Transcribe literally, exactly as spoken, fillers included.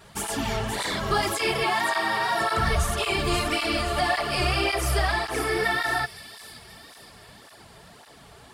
Потерялась и не видно из окна.